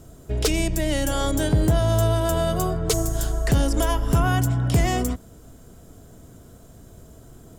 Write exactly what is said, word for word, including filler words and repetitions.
Keep it on the low, cause my heart can't